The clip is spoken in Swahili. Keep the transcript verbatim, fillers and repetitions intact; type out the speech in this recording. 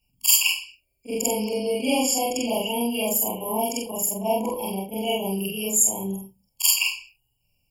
Nitamnunulia shati la rangi ya samawati kwa sababu anapenda rangi hiyo sana.